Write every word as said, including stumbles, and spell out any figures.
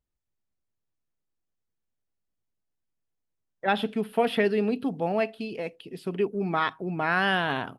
Eu acho que o foreshadowing muito bom é que é que sobre o mar, o mar,